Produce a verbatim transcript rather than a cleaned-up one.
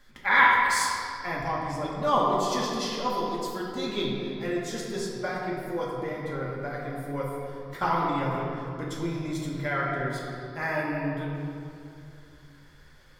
axe. And Poppy's like, no, it's just a shovel. It's for digging. And it's just this back and forth banter and the back and forth comedy of it between these two characters. And